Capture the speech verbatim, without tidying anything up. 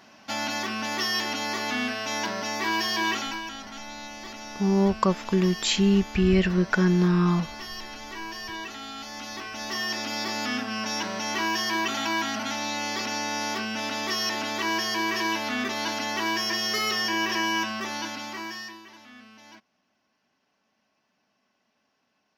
окко, включи первый канал.